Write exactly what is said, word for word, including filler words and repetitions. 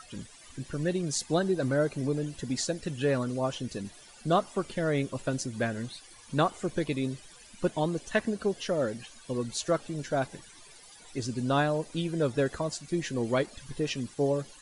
in permitting splendid American women to be sent to jail in Washington, not for carrying offensive banners, not for picketing, but on the technical charge of obstructing traffic, is a denial even of their constitutional right to petition for